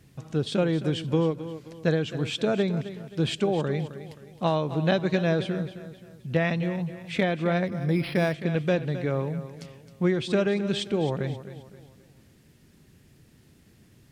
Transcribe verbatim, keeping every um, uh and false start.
The study of this book, that as we're studying the story of Nebuchadnezzar, Daniel, Shadrach, Meshach, and Abednego, we are studying the story